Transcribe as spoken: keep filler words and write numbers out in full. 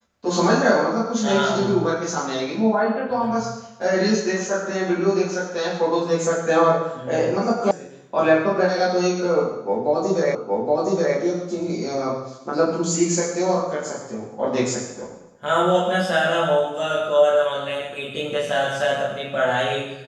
तो समझ रहे हो, मतलब कुछ नई चीजें भी हाँ उभर के सामने आएगी। मोबाइल पे तो हम बस रील्स देख सकते हैं, वीडियो देख सकते हैं, फोटोज देख सकते हैं, और अ, हम्म मतलब कैसे। और लैपटॉप रहेगा तो एक अ, बहुत ही वैरायटी बहुत ही वैरायटी ऑफ चीज, मतलब तुम सीख सकते हो और कर सकते हो और देख सकते हो। हाँ, वो अपना सारा होमवर्क और ऑनलाइन मीटिंग के साथ साथ अपनी पढ़ाई